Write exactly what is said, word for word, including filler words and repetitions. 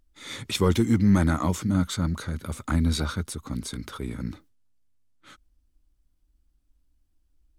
Ich wollte üben, meine Aufmerksamkeit auf eine Sache zu konzentrieren.